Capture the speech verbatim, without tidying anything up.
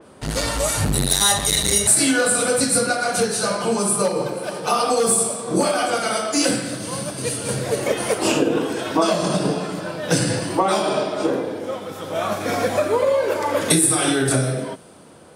Seriously, I think the Black and Church have closed down. Almost one o'clock and a beer. No. It's not your time.